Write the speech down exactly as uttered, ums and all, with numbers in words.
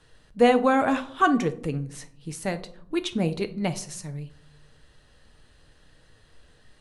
There were a hundred things, he said, which made it necessary.